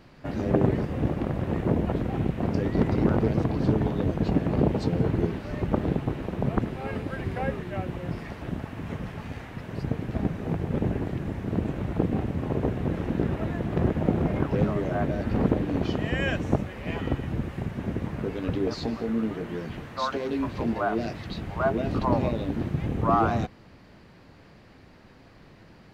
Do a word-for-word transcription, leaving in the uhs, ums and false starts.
Take a deep breath before you land. It's all good. Then we are back in formation. Yes. We're going to do a simple maneuver here. Starting from the left. Left column. Right.